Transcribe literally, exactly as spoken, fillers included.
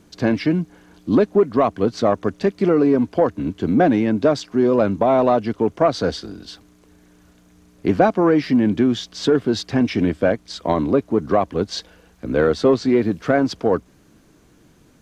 tension, liquid droplets are particularly important to many industrial and biological processes. Evaporation-induced surface tension effects on liquid droplets and their associated transport